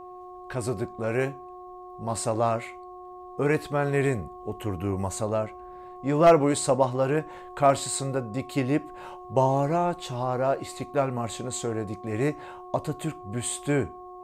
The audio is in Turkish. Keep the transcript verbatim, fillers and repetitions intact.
kazıdıkları masalar, öğretmenlerin oturduğu masalar, yıllar boyu sabahları karşısında dikilip bağıra çağıra İstiklal Marşı'nı söyledikleri Atatürk büstü